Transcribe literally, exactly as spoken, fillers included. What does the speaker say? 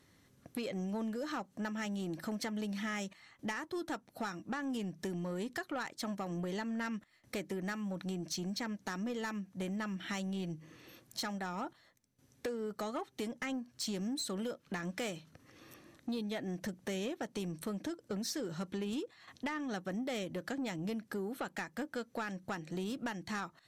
Viện Ngôn ngữ học năm hai nghìn không trăm lẻ hai đã thu thập khoảng ba nghìn từ mới các loại trong vòng mười lăm năm, kể từ năm một nghìn chín trăm tám mươi lăm đến năm hai nghìn. Trong đó, từ có gốc tiếng Anh chiếm số lượng đáng kể. Nhìn nhận thực tế và tìm phương thức ứng xử hợp lý đang là vấn đề được các nhà nghiên cứu và cả các cơ quan quản lý bàn thảo